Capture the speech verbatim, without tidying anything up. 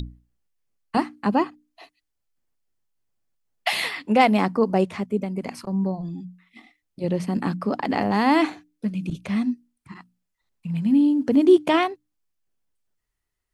Hah? Apa? Enggak nih, aku baik hati dan tidak sombong. Jurusan aku adalah pendidikan. Kak. Ning, ning, ning, ning. Pendidikan.